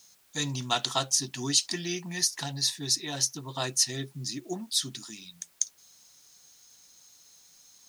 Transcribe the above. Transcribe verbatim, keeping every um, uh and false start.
Wenn die Matratze durchgelegen ist, kann es fürs Erste bereits helfen, sie umzudrehen.